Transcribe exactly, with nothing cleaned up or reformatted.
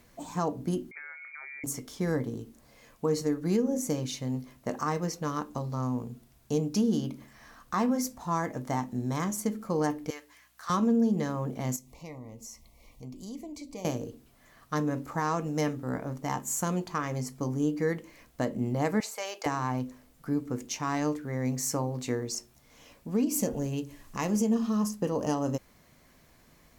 helped beat insecurity was the realization that I was not alone. Indeed, I was part of that massive collective commonly known as parents, and even today, I'm a proud member of that sometimes beleaguered but never say die group of child-rearing soldiers. Recently, I was in a hospital elevator